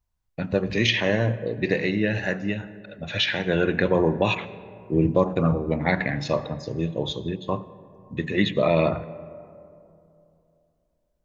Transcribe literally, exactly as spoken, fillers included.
فانت بتعيش حياه بدائيه هاديه، ما فيهاش حاجه غير الجبل والبحر والبارتنر اللي معاك، يعني سواء كان صديق او صديقه. بتعيش بقى.